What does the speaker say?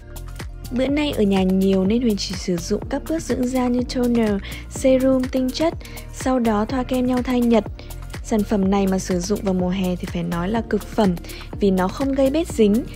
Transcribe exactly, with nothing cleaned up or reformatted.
Bữa nay ở nhà nhiều nên Huyền chỉ sử dụng các bước dưỡng da như toner, serum, tinh chất, sau đó thoa kem nhau thai nhật. Sản phẩm này mà sử dụng vào mùa hè thì phải nói là cực phẩm vì nó không gây bết dính,